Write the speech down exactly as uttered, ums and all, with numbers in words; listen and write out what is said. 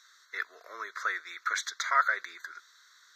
it will only play the push-to-talk I D through the